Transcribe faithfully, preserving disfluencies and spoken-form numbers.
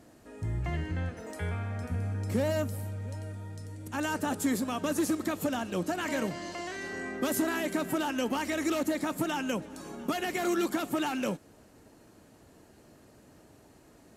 كف ጠላታችሁ ይስማ በዚህ ስም ከፍላለሁ ተናገሩ በስራዬ ከፍላለሁ በአገልግሎቴ ከፍላለሁ በነገር ሁሉ ከፍላለሁ